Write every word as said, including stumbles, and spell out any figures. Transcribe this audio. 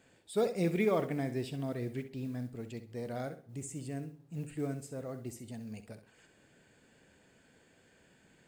So every organization or every team and project, there are decision influencer or decision maker.